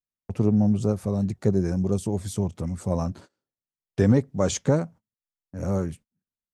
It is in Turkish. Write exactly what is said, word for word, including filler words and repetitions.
Oturmamıza falan dikkat edelim. Burası ofis ortamı falan demek başka. Ya